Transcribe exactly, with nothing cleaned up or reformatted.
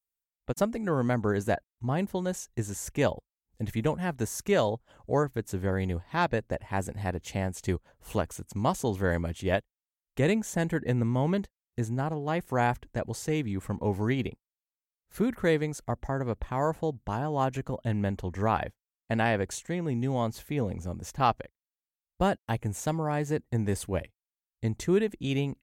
But something to remember is that mindfulness is a skill. And if you don't have the skill, or if it's a very new habit that hasn't had a chance to flex its muscles very much yet, getting centered in the moment is not a life raft that will save you from overeating. Food cravings are part of a powerful biological and mental drive, and I have extremely nuanced feelings on this topic. But I can summarize it in this way. Intuitive eating